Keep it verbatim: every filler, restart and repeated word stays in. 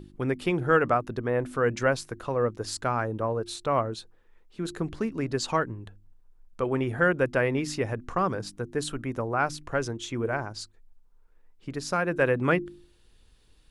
When the king heard about the demand for a dress the color of the sky and all its stars, he was completely disheartened. But when he heard that Dionysia had promised that this would be the last present she would ask, he decided that it might